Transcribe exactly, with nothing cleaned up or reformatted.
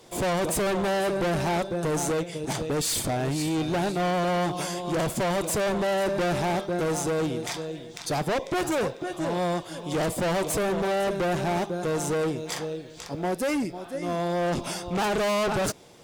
فاطمه به حق زینب اشفعی لنا، یا فاطمه به حق زینب جواب بده، یا فاطمه به حق زینب آماده ای؟ مرا